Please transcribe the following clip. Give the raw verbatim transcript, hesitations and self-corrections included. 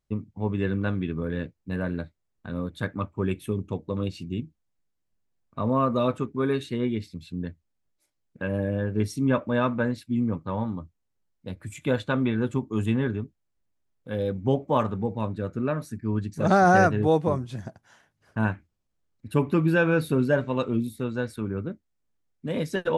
Benim hobilerimden biri böyle ne derler. Hani o çakmak koleksiyonu toplama işi diyeyim. Ama daha çok böyle şeye geçtim şimdi. Ee, resim yapmayı abi ben hiç bilmiyorum, tamam mı? Ya küçük yaştan beri de çok özenirdim. Ee, Bob vardı, Bob amca, hatırlar mısın? Kıvırcık Ha saçlı ha, T R T'de Bob çıkıyordu. amca. Ha. Çok da güzel böyle sözler falan, özlü sözler söylüyordu. Neyse